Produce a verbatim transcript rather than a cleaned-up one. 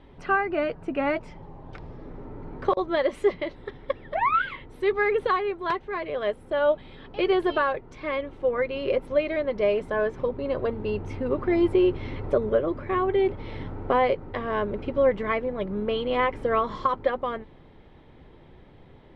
Target to get cold medicine. Super exciting Black Friday list. So it is about ten forty. It's later in the day, so I was hoping it wouldn't be too crazy. It's a little crowded, but um, people are driving like maniacs. They're all hopped up on